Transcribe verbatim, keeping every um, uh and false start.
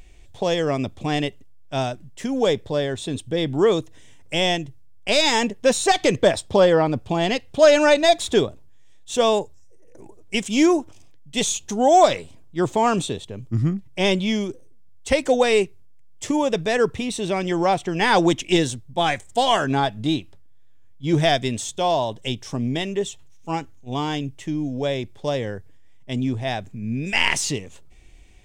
player on the planet, uh, two-way player since Babe Ruth, and and the second best player on the planet playing right next to him. So if you destroy your farm system mm-hmm. and you take away two of the better pieces on your roster now, which is by far not deep, you have installed a tremendous front line two-way player, and you have massive